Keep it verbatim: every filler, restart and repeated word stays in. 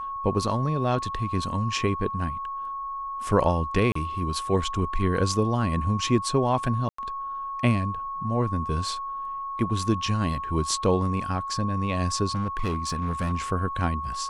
but was only allowed to take his own shape at night. For all day he was forced to appear as the lion whom she had so often helped, and, more than this, it was the giant who had stolen the oxen and the asses and the pigs in revenge for her kindness.